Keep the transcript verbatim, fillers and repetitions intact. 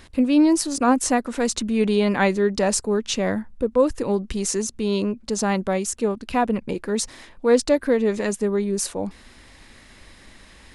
Convenience was not sacrificed to beauty in either desk or chair, but both the old pieces being designed by skilled cabinet makers were as decorative as they were useful.